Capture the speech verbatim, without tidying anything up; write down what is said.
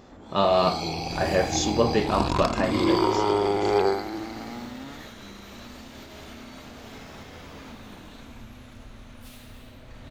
Uh, I have super big arms but tiny legs.